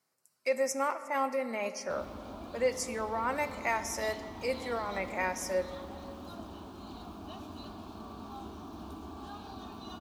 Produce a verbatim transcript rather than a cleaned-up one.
It is not found in nature, but it's uronic acid, iduronic acid,